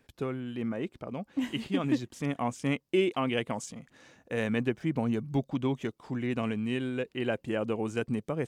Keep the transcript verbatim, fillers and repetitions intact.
ptolémaïque, pardon, écrit en égyptien ancien et en grec ancien. Euh, mais depuis, bon, il y a beaucoup d'eau qui a coulé dans le Nil et la pierre de Rosette n'est pas